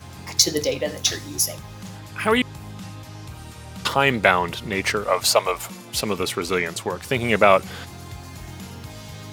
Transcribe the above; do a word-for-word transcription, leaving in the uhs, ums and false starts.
to the data that you're using. How are you time-bound nature of some of some of this resilience work? Thinking about